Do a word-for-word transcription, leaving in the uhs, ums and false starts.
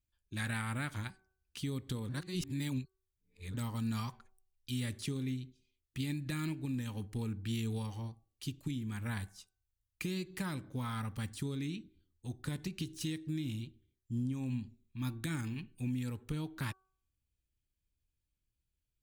Lararaka Kyoto new idoko nok i acholi pien dano gunego pol bie woko ki kwi marach. Ke kal kwaro pa choli okati ki cik ni nyum magang umiro pe okat.